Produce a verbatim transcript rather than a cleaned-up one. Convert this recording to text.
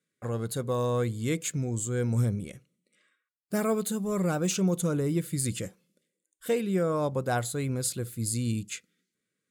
رابطه با یک موضوع مهمیه. در رابطه با روش مطالعه فیزیکه. خیلی‌ها با درسایی مثل فیزیک